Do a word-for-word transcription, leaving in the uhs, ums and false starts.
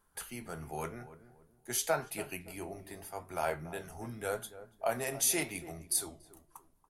betrieben wurden, gestand die Regierung den verbleibenden hundert eine Entschädigung zu.